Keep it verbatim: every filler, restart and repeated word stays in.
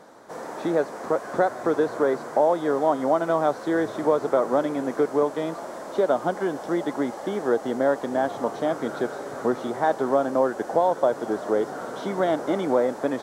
She has pre prepped for this race all year long. You want to know how serious she was about running in the Goodwill Games? She had a one hundred three degree fever at the American National Championships, where she had to run in order to qualify for this race. She ran anyway and finished